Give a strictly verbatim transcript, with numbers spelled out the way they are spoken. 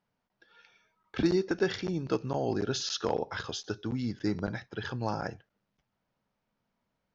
Pryd ydych chi'n dod nôl i'r ysgol achos dydw i ddim yn edrych ymlaen?